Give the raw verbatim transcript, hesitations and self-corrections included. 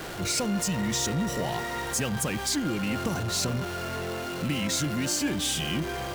商机与神话将在这里诞生，历史与现实